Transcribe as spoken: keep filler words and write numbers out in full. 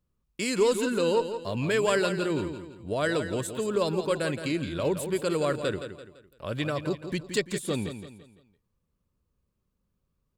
ఈ రోజుల్లో అమ్మేవాళ్ళందరూ వాళ్ళ వస్తువులు అమ్ముకోడానికి లౌడ్ స్పీకర్లు వాడతారు, అది నాకు పిచ్చెక్కిస్తోంది.